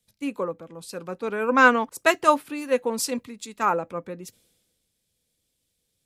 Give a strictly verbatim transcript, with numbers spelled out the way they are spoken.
L'articolo per l'Osservatore Romano spetta offrire con semplicità la propria disponibilità